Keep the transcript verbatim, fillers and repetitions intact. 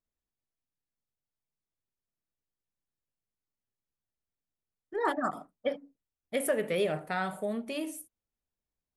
No, no, eh, eso que te digo, estaban juntis,